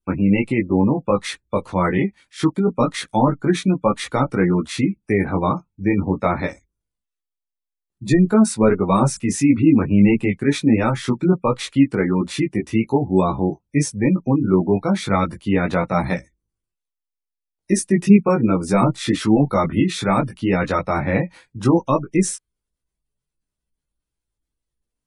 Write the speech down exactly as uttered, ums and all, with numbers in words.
महीने के दोनों पक्ष, पखवाड़े, शुक्ल पक्ष और कृष्ण पक्ष का त्रयोदशी तेरहवां दिन होता है। जिनका स्वर्गवास किसी भी महीने के कृष्ण या शुक्ल पक्ष की त्रयोदशी तिथि को हुआ हो, इस दिन उन लोगों का श्राद्ध किया जाता है। इस तिथि पर नवजात शिशुओं का भी श्राद्ध किया जाता है, जो अब इस